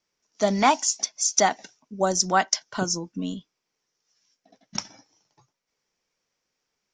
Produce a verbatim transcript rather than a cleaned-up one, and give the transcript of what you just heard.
The next step was what puzzled me.